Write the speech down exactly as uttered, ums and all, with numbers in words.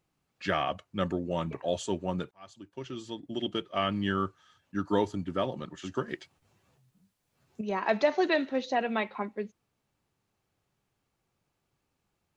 job, number one, but also one that possibly pushes a little bit on your your growth and development, which is great. Yeah, I've definitely been pushed out of my comfort